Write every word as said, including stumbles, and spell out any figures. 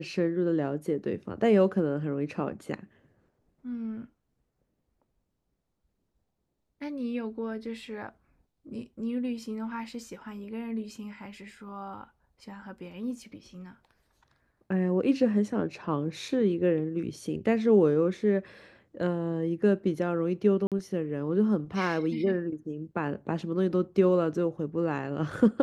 深入的了解对方，但也有可能很容易吵架。嗯，那你有过就是你你旅行的话是喜欢一个人旅行，还是说喜欢和别人一起旅行呢？哎呀，我一直很想尝试一个人旅行，但是我又是，呃，一个比较容易丢东西的人，我就很怕我一个人旅行把把什么东西都丢了，最后回不来了。